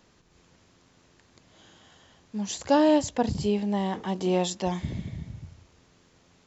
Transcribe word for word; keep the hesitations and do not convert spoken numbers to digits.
мужская спортивная одежда